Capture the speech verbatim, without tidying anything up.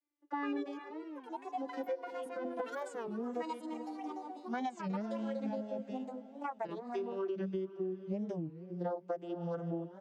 ಮನಸ್ಸಿನಲ್ಲಿ ತೃಪ್ತಿ ಮೂಡಿರಬೇಕು ಎಂದು ದ್ರೌಪದಿ ಮುರ್ಮು